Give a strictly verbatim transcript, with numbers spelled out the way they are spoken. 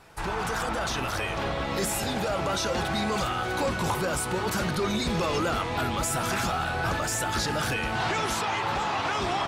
הספורט החדש שלכם, עשרים וארבע שעות ביממה, כל כוכבי הספורט הגדולים בעולם על מסך אחד, המסך שלכם.